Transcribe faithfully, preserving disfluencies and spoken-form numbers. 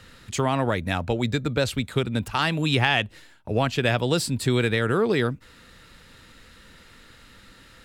Toronto right now, but we did the best we could in the time we had. I want you to have a listen to it. It aired earlier.